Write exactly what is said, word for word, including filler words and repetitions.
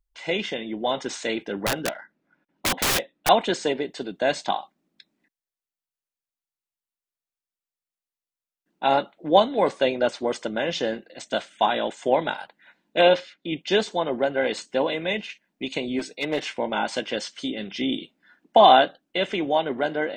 location you want to save the render. Okay, I'll just save it to the desktop. Uh, one more thing that's worth to mention is the file format. If you just want to render a still image, we can use image formats such as P N G. But if we want to render